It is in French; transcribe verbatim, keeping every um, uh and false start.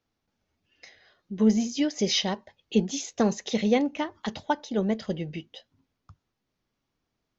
Bosisio s'échappe et distance Kirienka à trois kilomètres du but.